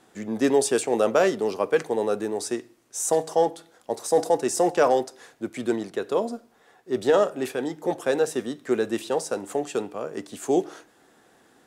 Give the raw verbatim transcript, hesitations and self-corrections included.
d'une dénonciation d'un bail, dont je rappelle qu'on en a dénoncé cent trente, entre cent trente et cent quarante depuis deux mille quatorze, eh bien, les familles comprennent assez vite que la défiance, ça ne fonctionne pas et qu'il faut